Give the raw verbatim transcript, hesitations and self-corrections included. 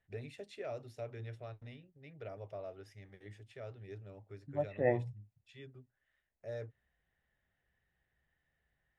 bem chateado, sabe? Eu não ia falar nem, nem bravo a palavra, assim, é meio chateado mesmo, é uma coisa que eu já não Ok. vejo tanto sentido. É,